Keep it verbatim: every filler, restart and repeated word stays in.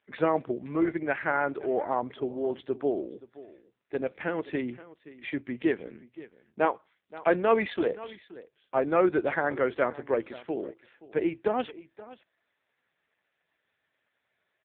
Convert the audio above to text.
example, moving the hand or arm towards the ball, then a penalty should be given. Now, I know he slips. I know that the hand goes down to break his fall, but he does